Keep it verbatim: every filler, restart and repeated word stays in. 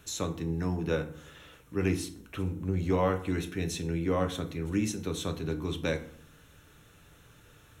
something new that relates to New York, your experience in New York, something recent or something that goes back